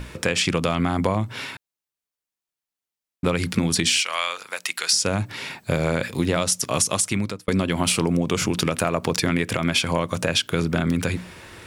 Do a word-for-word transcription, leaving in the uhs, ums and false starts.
teljes irodalmába, de a hipnózissal vetik össze. Ugye azt, azt, azt kimutatva, hogy nagyon hasonló módosult tudatállapot jön létre a mesehallgatás közben, mint a